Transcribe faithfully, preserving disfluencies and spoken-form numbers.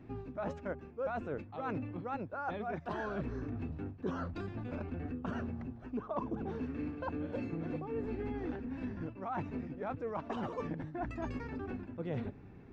Faster, faster, run, run. Run. No. What is he doing? Run, you have to run. Okay.